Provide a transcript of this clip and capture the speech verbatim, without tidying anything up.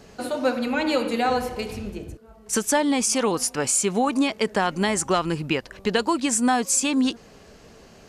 Особое внимание уделялось этим детям. Социальное сиротство сегодня – это одна из главных бед. Педагоги знают семьи